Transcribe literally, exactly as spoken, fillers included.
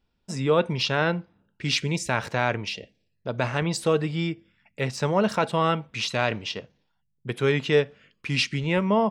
زیاد میشن پیش بینی سخت‌تر میشه و به همین سادگی احتمال خطا هم بیشتر میشه، به طوری که پیش بینی ما